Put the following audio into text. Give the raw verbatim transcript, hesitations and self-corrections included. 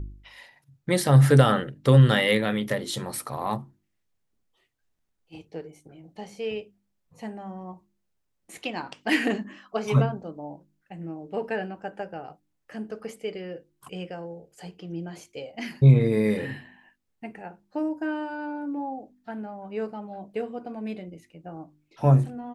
みゆさん普段どんな映画見たりしますか？えっとですね、私、その好きな推しはい。バンドの、あのボーカルの方が監督してる映画を最近見まして、ええ。なんか邦画もあの洋画も両方とも見るんですけど、はい。その